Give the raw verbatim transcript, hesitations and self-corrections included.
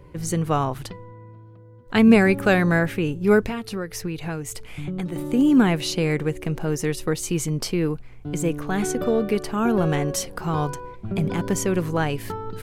involved. I'm Mary Claire Murphy, your Patchwork Suite host, and the theme I've shared with composers for Season two is a classical guitar lament called An Episode of Life